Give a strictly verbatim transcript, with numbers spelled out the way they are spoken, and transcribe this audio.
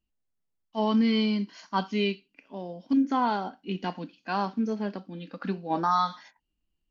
저는 아직 어 혼자이다 보니까 혼자 살다 보니까 그리고 워낙